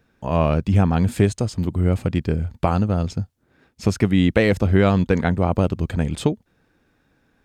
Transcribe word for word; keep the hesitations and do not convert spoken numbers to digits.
og de her mange fester, som du kan høre fra dit øh, barneværelse. Så skal vi bagefter høre om dengang, du arbejdede på Kanal to.